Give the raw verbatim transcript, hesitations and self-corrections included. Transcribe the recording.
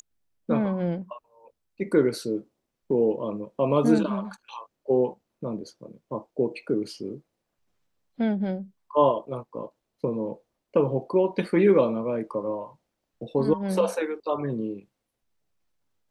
うなんか、んうん。あのピクルスをあの甘酢じゃなくて発酵なんですかね。発酵ピクルスうんうんが、なんか、その、多分北欧って冬が長いから、保存うんうんさせるために、